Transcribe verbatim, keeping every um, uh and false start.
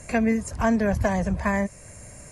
Can be under a thousand pounds.